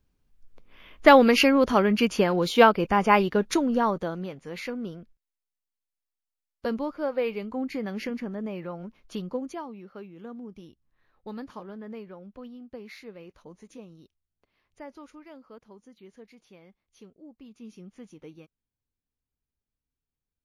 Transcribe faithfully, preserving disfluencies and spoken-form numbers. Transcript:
在我们深入讨论之前，我需要给大家一个重要的免责声明。本播客为人工智能生成的内容仅供教育和娱乐目的，我们讨论的内容不应被视为投资建议。在做出任何投资决策之前，请务必进行自己的研究。